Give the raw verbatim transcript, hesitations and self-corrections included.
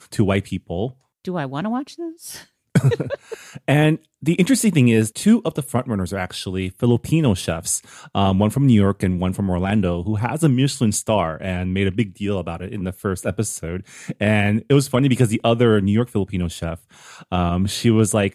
two white people. Do I want to watch this? And the interesting thing is two of the frontrunners are actually Filipino chefs, um, one from New York and one from Orlando, who has a Michelin star and made a big deal about it in the first episode. And it was funny because the other New York Filipino chef, um, she was like,